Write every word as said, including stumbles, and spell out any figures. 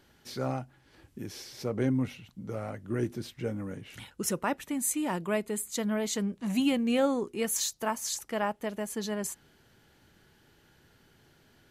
Já sabemos da Greatest Generation. O seu pai pertencia à Greatest Generation. Via nele esses traços de caráter dessa geração?